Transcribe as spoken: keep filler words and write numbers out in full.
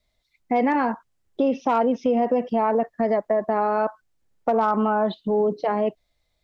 है ना, कि सारी सेहत का ख्याल रखा जाता था, परामर्श हो चाहे